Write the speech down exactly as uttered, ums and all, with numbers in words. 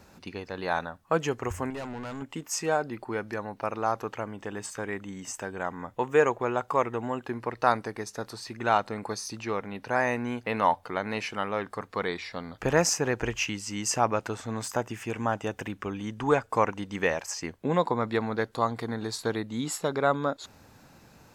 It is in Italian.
politica italiana. Oggi approfondiamo una notizia di cui abbiamo parlato tramite le storie di Instagram, ovvero quell'accordo molto importante che è stato siglato in questi giorni tra Eni e N O C, la National Oil Corporation. Per essere precisi, sabato sono stati firmati a Tripoli due accordi diversi. Uno, come abbiamo detto anche nelle storie di Instagram,